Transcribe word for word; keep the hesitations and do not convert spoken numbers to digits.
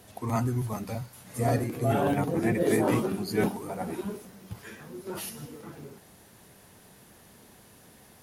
Ku ruhande rw'u Rwanda ryari riyobowe na Col Fred Muziraguharara